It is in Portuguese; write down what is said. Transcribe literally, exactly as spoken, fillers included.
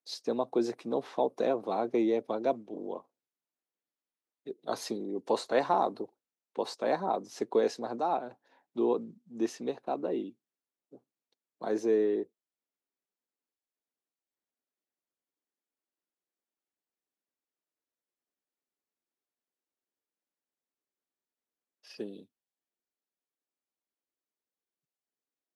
Se tem uma coisa que não falta é vaga e é vaga boa. E, assim, eu posso estar errado, posso estar errado. Você conhece mais da do desse mercado aí, mas é sim,